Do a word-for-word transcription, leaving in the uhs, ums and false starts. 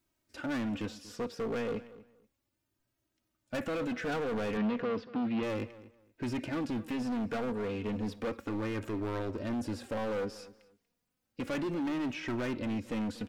Time just slips away. I thought of the travel writer Nicolas Bouvier, whose account of visiting Belgrade in his book The Way of the World ends as follows. If I didn't manage to write anything substantial